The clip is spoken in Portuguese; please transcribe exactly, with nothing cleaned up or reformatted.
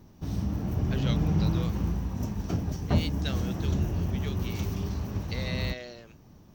Eu jogo no computador. Então, eu tenho um videogame. É...